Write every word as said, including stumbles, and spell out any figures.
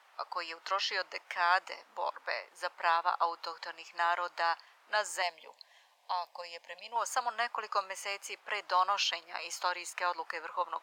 koji je utrošio dekade borbe za prava autohtonih naroda na zemlju, a koji je preminuo samo nekoliko meseci pre donošenja istorijske odluke Vrhovnog